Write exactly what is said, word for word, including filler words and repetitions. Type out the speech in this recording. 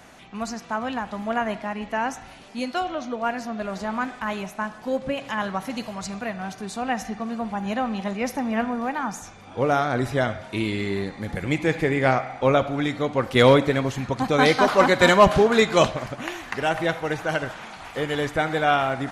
Hemos estado en la tómbola de Cáritas y en todos los lugares donde los llaman, ahí está COPE Albacete. Y como siempre, no estoy sola, estoy con mi compañero Miguel Yeste. Miguel, muy buenas. Hola, Alicia. Y me permites que diga hola público porque hoy tenemos un poquito de eco porque tenemos público. Gracias por estar en el stand de la